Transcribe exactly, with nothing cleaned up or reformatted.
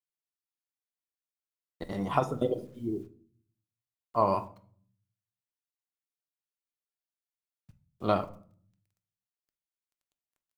يعني حاسس ان هيبقى في. اه. لا.